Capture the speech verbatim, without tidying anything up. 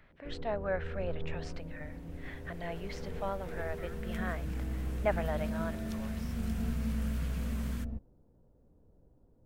First I were afraid of trusting her, and I used to follow her a bit behind, never letting on, of course.